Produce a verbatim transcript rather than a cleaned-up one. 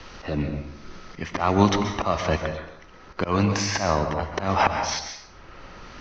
him, If thou wilt be perfect, go and sell that thou hast,